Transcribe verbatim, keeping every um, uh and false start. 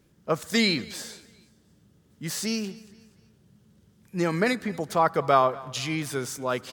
of thieves. You see, you know, many people talk about Jesus like